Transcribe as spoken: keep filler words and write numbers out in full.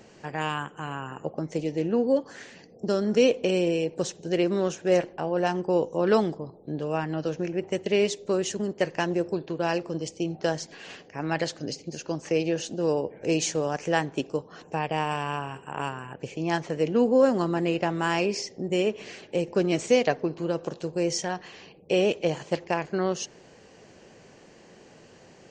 para a, o Concello de Lugo, donde eh, pois, poderemos ver ao longo, ao longo do ano dos mil veintitrés pois, un intercambio cultural con distintas cámaras, con distintos concellos do eixo atlántico. Para a veciñanza de Lugo é unha maneira máis de eh, coñecer a cultura portuguesa e eh, acercarnos